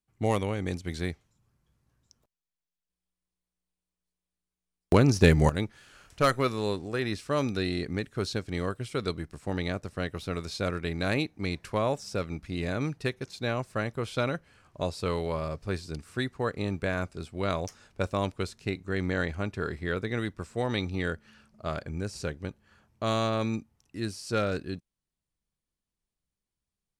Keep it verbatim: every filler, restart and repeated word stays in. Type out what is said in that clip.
More on the way, Maine's Big Z. Wednesday morning, talking with the ladies from the Midco Symphony Orchestra. They'll be performing at the Franco Center this Saturday night, May twelfth, seven p.m. Tickets now, Franco Center. Also, uh, places in Freeport and Bath as well. Beth Almquist, Kate Gray, Mary Hunter are here. They're going to be performing here uh, in this segment. Um, is uh,